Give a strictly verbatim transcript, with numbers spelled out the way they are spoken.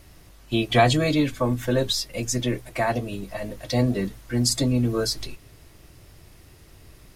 He graduated from Phillips Exeter Academy and attended Princeton University.